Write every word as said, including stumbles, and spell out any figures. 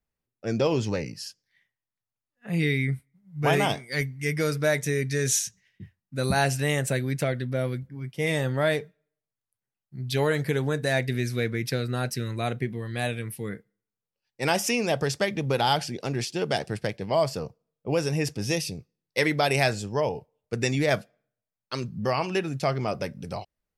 in those ways. I hear you. But why not? It, it goes back to just the Last Dance, like we talked about with, with Cam, right? Jordan could have went the activist way, but he chose not to, and a lot of people were mad at him for it. And I seen that perspective, but I actually understood that perspective also. It wasn't his position. Everybody has his role. But then you have, I'm bro, I'm literally talking about like the, the